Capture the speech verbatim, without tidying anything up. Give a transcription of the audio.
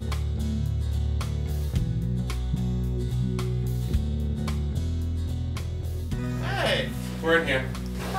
Hey, we're in here.